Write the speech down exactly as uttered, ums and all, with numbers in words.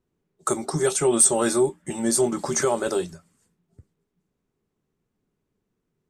Comme couverture de son réseau, une maison de couture à Madrid.